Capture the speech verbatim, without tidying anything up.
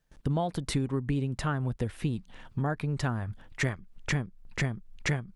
The multitude were beating time with their feet, marking time, tramp, tramp, tramp, tramp.